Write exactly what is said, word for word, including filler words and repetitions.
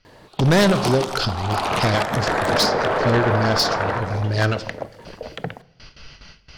The man of rote cunning had, of course, declared a mastery over the man of